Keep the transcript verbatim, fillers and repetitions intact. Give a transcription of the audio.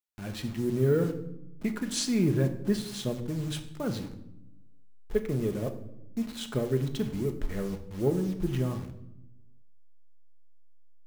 As he drew nearer, he could see that this something was fuzzy. Picking it up, he discovered it to be a pair of woolen pajamas.